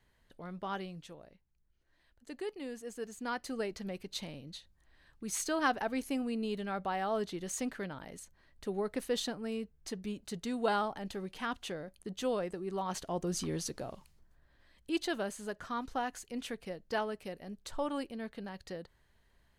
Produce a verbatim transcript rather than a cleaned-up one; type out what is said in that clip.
or embodying joy. But the good news is that it's not too late to make a change. We still have everything we need in our biology to synchronize, to work efficiently, to be, to do well, and to recapture the joy that we lost all those years ago. Each of us is a complex, intricate, delicate, and totally interconnected